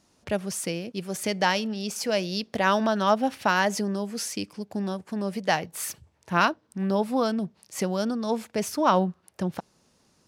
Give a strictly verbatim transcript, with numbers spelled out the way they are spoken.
para você e você dá início aí para uma nova fase, um novo ciclo com, no, com novidades, tá? Um novo ano, seu ano novo pessoal. Então,